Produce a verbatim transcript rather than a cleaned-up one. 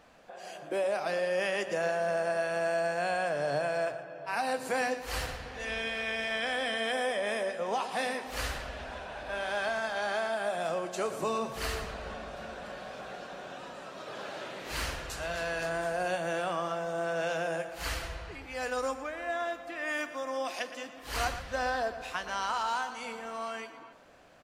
بعيدة عفت وحب وشوفوا يا الربيت بروح تتغذى بحناني